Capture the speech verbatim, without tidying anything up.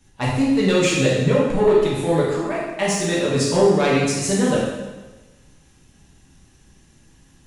I think the notion that no poet can form a correct estimate of his own writings is another.